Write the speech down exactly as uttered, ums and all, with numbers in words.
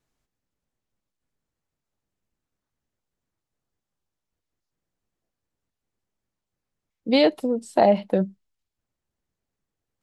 Bia, tudo certo.